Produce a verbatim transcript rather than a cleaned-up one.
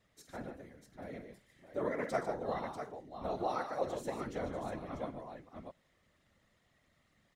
It's kind of things, right? Then we're going to talk about lock. Now, lock, I'll just say in general, I'm, I'm, I'm, I'm a